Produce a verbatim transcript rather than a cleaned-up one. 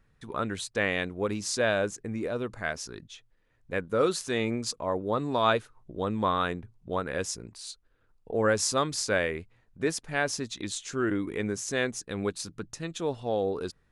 to understand what he says in the other passage, that those things are one life, one mind, one essence. Or as some say, this passage is true in the sense in which the potential whole is